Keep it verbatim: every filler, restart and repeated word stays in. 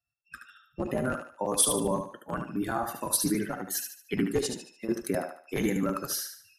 Montana also worked on behalf of civil rights, education, health care, alien workers.